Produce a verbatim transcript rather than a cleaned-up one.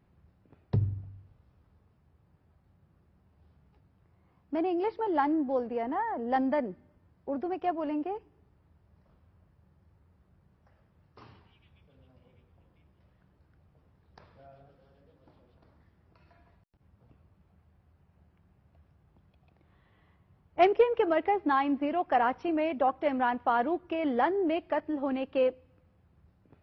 मैंने इंग्लिश में लन बोल दिया ना, लंदन। उर्दू में क्या बोलेंगे? एमकेएम के मरकज नाइन जीरो कराची में डॉक्टर इमरान फारूक के लन में कत्ल होने के